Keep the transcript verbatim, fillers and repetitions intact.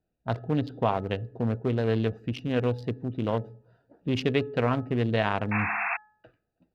Alcune squadre, come quella delle Officine Rosse Putilov, ricevettero anche delle armi.